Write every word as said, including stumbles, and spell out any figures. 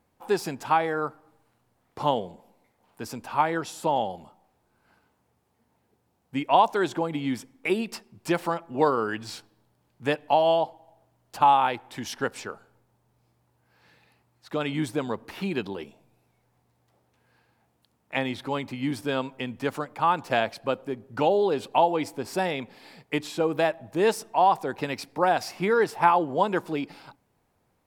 this entire poem, this entire psalm, the author is going to use eight different words that all tie to Scripture. He's going to use them repeatedly. And he's going to use them in different contexts, but the goal is always the same. It's so that this author can express, here is how wonderfully